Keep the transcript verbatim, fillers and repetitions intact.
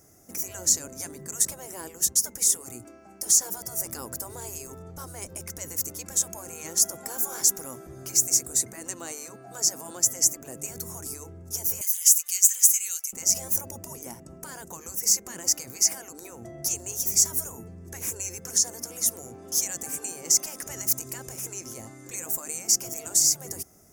εκδηλώσεων για μικρούς και μεγάλους στο Πισούρι. Το Σάββατο δεκαοκτώ Μαΐου πάμε εκπαιδευτική πεζοπορία στο Κάβο Άσπρο και στις είκοσι πέντε Μαΐου μαζευόμαστε στην πλατεία του χωριού για διαδραστικές δραστηριότητες για ανθρωποπούλια, παρακολούθηση Παρασκευής χαλουμιού, κυνήγι θησαυρού, παιχνίδι προσανατολισμού, χειροτεχνίες και εκπαιδευτικά παιχνίδια, πληροφορίες και δηλώσεις συμμετοχής.